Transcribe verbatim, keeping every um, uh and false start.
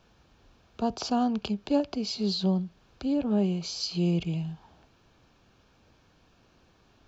пацанки пятый сезон первая серия